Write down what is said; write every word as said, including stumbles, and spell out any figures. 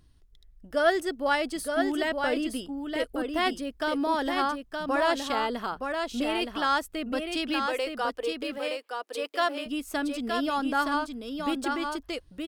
girls boys school ऐ पढ़ी दी ते उत्थै जेह्का म्हौल हा बड़ा शैल हा मेरे क्लास दे बच्चे बी बड़े कापरेटिव हे जेह्का मिगी समझ नेईं औंदा हा बिच्च बिच्च ते